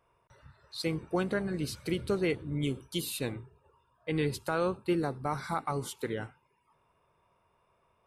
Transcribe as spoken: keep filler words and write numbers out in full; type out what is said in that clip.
Se encuentra en el distrito de Neunkirchen, en el estado de la Baja Austria.